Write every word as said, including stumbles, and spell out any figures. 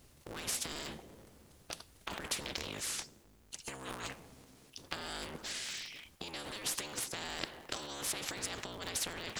wasted opportunities. Yeah, really. Um, you know, there's things that, well, let's say, for example, when I started